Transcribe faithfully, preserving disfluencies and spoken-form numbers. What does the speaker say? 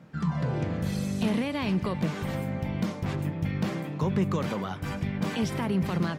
Herrera en COPE. COPE Córdoba. Estar informado.